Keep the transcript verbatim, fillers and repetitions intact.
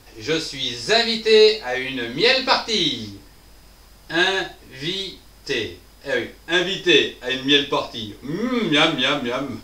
Je suis invité à une miel party. Invité. Eh oui, invité à une miel party. Mmh, miam, miam, miam.